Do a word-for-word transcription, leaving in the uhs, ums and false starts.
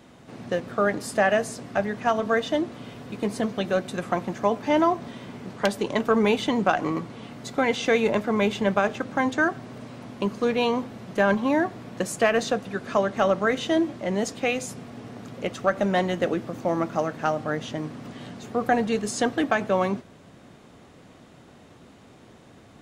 the current status of your calibration, you can simply go to the front control panel and press the information button. It's going to show you information about your printer, including down here the status of your color calibration. In this case, it's recommended that we perform a color calibration. So we're going to do this simply by going